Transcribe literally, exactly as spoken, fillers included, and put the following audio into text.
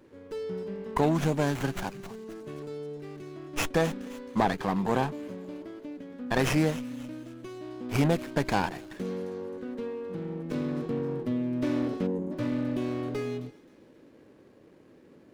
Kouřové zrcadlo. Čte Marek Lambora. Režie Hynek Pekárek.